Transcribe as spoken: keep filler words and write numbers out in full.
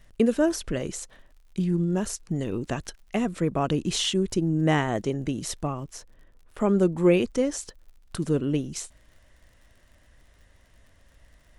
In the first place, you must know that everybody is shooting mad in these parts, from the greatest to the least.